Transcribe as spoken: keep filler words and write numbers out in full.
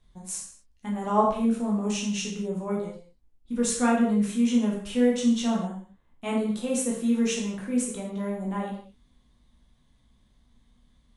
and that all painful emotions should be avoided. He prescribed an infusion of pure cinchona, and in case the fever should increase again during the night,